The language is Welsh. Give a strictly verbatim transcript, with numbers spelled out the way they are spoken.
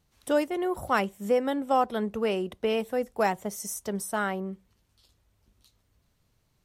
Doedden nhw chwaith ddim yn fodlon dweud beth oedd gwerth y system sain.